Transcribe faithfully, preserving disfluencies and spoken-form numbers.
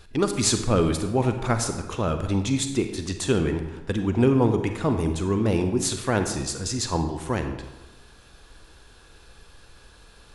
It must be supposed that what had passed at the club had induced Dick to determine that it would no longer become him to remain with Sir Francis as his humble friend.